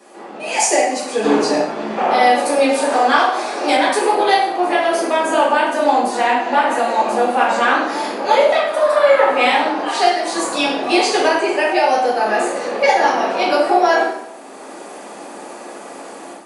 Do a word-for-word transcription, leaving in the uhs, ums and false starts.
Jeszcze jakieś przeżycie. W czym mnie przekonał? Nie, znaczy w ogóle wypowiadał się bardzo, bardzo mądrze, bardzo mądrze uważam. No i tak to, to ja wiem. Przede wszystkim jeszcze bardziej trafiało to do nas. Wiadomo, jego humor